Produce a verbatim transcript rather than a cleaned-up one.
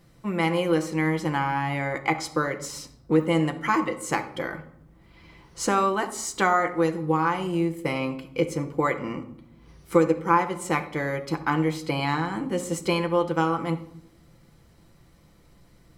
Many listeners and I are experts within the private sector. So let's start with why you think it's important for the private sector to understand the Sustainable Development